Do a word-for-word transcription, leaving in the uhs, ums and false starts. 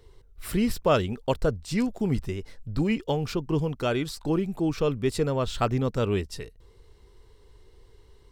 Free sparring অর্থাৎ জিউ kumite দুই অংশগ্রহণকারীর scoring কৌশল বেছে নেওয়ার স্বাধীনতা রয়েছে।